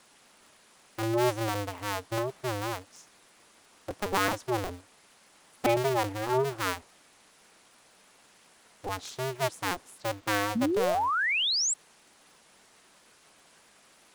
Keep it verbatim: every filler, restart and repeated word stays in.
The museum had both her lives, with the wise woman standing on her own hearth, while she herself stood by the door.